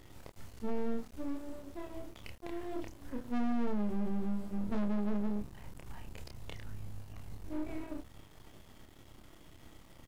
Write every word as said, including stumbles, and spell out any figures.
like to do it.